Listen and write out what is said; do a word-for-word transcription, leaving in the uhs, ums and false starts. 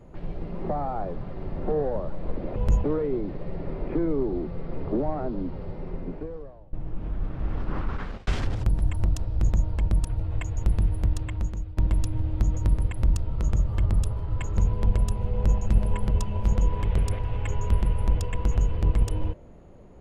Five, four, three, two, one, zero.